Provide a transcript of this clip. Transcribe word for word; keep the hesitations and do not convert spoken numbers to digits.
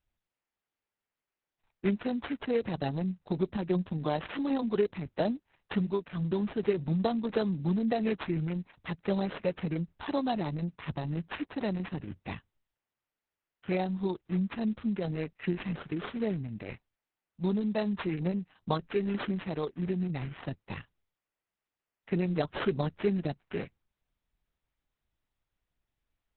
인천 최초의 다방은 고급 학용품과 사무용구를 팔던 중구 경동 소재 문방구점 문운당의 주인인 박정화 씨가 차린 팔오마라는 다방이 최초라는 설이 있다. 개항 후 인천 풍경에 그 사실이 실려 있는데 문운당 주인은 멋쟁이 신사로 이름이 나 있었다. 그는 역시 멋쟁이답게